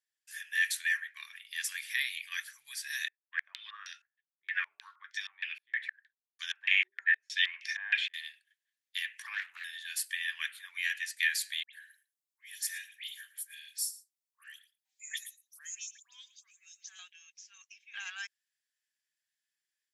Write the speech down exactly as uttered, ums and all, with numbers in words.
then next with everybody. And it's like, hey, like, who was that? Like, I want to, you know, work with them in the future. But if they had that same passion, it probably would have just been like, you know, we had this guest speaker. We just had to be here for this. Right. So if you are like,